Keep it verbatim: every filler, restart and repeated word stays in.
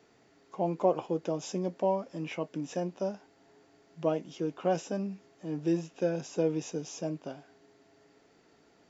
Concorde Hotel Singapore and Shopping Centre, Bright Hill Crescent and Visitor Services Centre